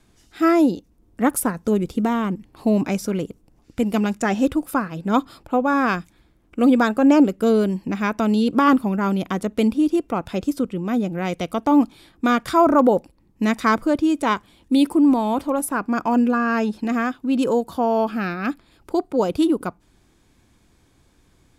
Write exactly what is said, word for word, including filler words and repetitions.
ให้รักษาตัวอยู่ที่บ้าน Home Isolate เป็นกำลังใจให้ทุกฝ่ายเนาะเพราะว่าโรงพยาบาลก็แน่นเหลือเกินนะคะตอนนี้บ้านของเราเนี่ยอาจจะเป็นที่ที่ปลอดภัยที่สุดหรือไม่อย่างไรแต่ก็ต้องมาเข้าระบบนะคะเพื่อที่จะมีคุณหมอโทรศัพท์มาออนไลน์นะคะวิดีโอคอลหาผู้ป่วยที่อยู่กับ